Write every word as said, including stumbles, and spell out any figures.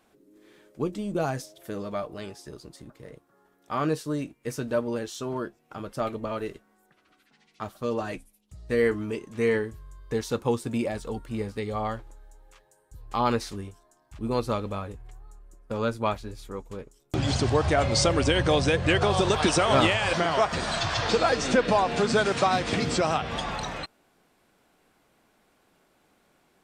What do you guys feel about lane steals in two K? Honestly, it's a double-edged sword. I'm gonna talk about it. I feel like they're they're they're supposed to be as O P as they are. Honestly, we're gonna talk about it. So let's watch this real quick. Used to work out in the summers. There goes there, there goes the look of zone. Yeah, right. Tonight's tip-off presented by Pizza Hut.